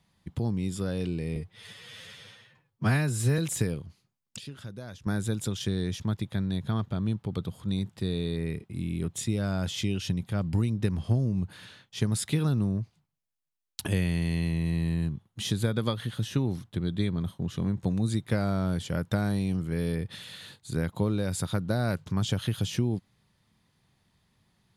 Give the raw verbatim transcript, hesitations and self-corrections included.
מפה מישראל, מאיה זלצר, שיר חדש, מאיה זלצר ששמעתי כאן כמה פעמים פה בתוכנית, היא הוציאה שיר שנקרא Bring Them Home, שמזכיר לנו שזה הדבר הכי חשוב. אתם יודעים, אנחנו שומעים פה מוזיקה שעתיים וזה הכל הסחת דעת. מה שהכי חשוב